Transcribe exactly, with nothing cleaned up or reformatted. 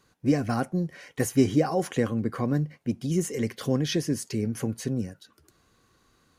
Wir erwarten, dass wir hier Aufklärung bekommen, wie dieses elektronische System funktioniert.